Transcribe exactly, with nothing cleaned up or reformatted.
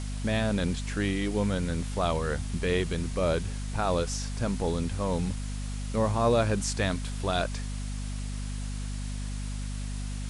Man and tree, woman and flower, babe and bud, palace, temple and home, Norhala had stamped flat.